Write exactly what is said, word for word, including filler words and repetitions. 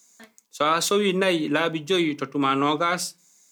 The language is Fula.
So a sowi nayi laabi joyi to tuma nogas